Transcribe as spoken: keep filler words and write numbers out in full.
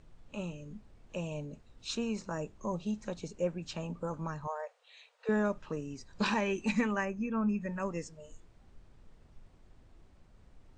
And and she's like, "Oh, he touches every chamber of my heart." Girl, please. Like like you don't even know this man.